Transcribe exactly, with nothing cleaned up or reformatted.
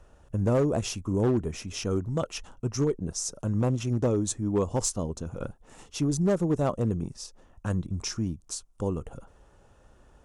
And though as she grew older she showed much adroitness in managing those who were hostile to her, she was never without enemies, and intrigues followed her.